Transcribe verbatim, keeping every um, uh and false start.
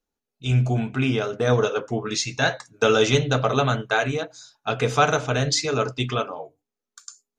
Incomplir el deure de publicitat de l'agenda parlamentària a què fa referència l'article nou.